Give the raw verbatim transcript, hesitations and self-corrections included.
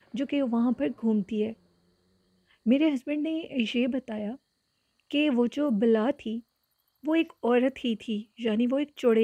जो कि वहाँ पर घूमती है। मेरे हस्बैंड ने ये बताया कि वो जो बिला थी वो एक औरत ही थी, यानी वो एक चुड़ैल